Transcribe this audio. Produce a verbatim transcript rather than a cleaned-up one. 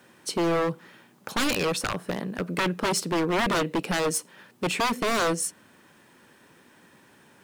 to plant yourself in, a good place to be rooted, because the truth is,